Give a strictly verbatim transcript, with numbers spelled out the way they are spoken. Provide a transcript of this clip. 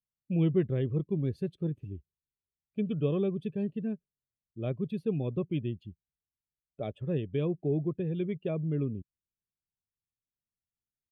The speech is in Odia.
ମୁଁ ଏବେ ଡ୍ରାଇଭରକୁ ମେସେଜ କରିଥିଲି, କିନ୍ତୁ ଡର ଲାଗୁଛି କାହିଁକି ନା ଲାଗୁଛି ସେ ମଦ ପିଇ ଦେଇଛି। ତା ଛଡ଼ା ଏବେ ଆଉ କୋଉ ଗୋଟେ ହେଲେ ବି କ୍ୟାବ୍ ମିଳୁନି।